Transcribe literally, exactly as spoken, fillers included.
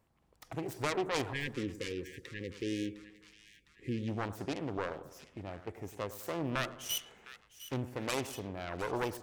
I think it's very, very hard these days to kind of be who you want to be in the world, you know, because there's so much information now. We're always